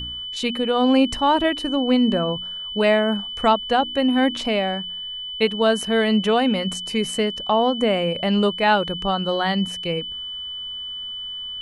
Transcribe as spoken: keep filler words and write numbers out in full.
She could only totter to the window, where, propped up in her chair, it was her enjoyment to sit all day and look out upon the landscape.